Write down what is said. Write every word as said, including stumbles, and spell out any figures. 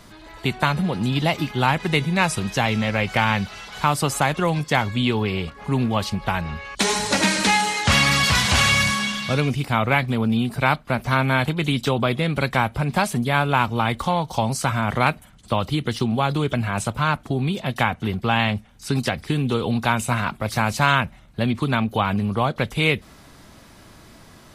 ติดตามทั้งหมดนี้และอีกหลายประเด็นที่น่าสนใจในรายการข่าวสดสายตรงจาก วี โอ เอ กรุงวอชิงตันมาเริ่มกันที่ข่าวแรกในวันนี้ครับประธานาธิบดีโจไบเดนประกาศพันธสัญญาหลากหลายข้อของสหรัฐต่อที่ประชุมว่าด้วยปัญหาสภาพภูมิอากาศเปลี่ยนแปลงซึ่งจัดขึ้นโดยองค์การสหประชาชาติและมีผู้นำกว่าหนึ่งร้อยประเทศ